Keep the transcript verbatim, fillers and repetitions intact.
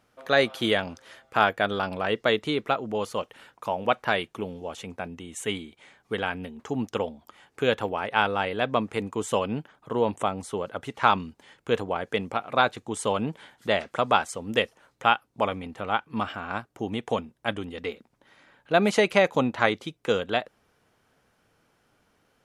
ใกล้เคียงพากันหลั่งไหลไปที่พระอุโบสถของวัดไทยกรุงวอชิงตันดีซีเวลาหนึ่งทุ่มตรงเพื่อถวายอาลัยและบำเพ็ญกุศลร่วมฟังสวดอภิธรรมเพื่อถวายเป็นพระราชกุศลแด่พระบาทสมเด็จพระปรมินทรมหาภูมิพลอดุลยเดชและไม่ใช่แค่คนไทยที่เกิดและ